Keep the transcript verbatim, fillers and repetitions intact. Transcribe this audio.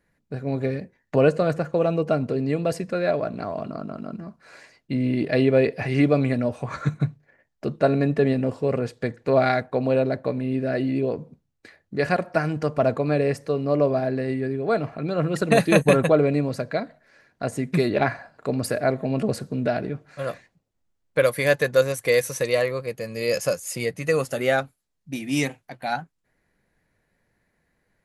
Es como que, por esto me estás cobrando tanto y ni un vasito de agua. No, no, no, no, no. Y ahí va, ahí iba mi enojo. Totalmente mi enojo respecto a cómo era la comida. Y digo, viajar tanto para comer esto no lo vale. Y yo digo, bueno, al menos no es el motivo por el cual venimos acá. Así que ya, como, se, algo como algo secundario. Bueno, pero fíjate entonces que eso sería algo que tendría, o sea, si a ti te gustaría vivir acá,